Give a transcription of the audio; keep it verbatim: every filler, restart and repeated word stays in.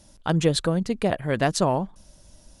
I'm just going to get her, that's all.